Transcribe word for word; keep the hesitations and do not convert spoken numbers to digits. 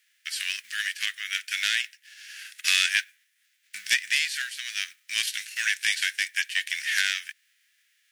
So we're going to be talking about that tonight. Uh, it, th- these are some of the most important things I think that you can have